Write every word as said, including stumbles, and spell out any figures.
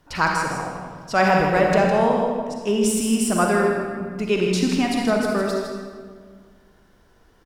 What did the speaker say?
Taxol. So I had the Red Devil, A C, some other, they gave me two cancer drugs first,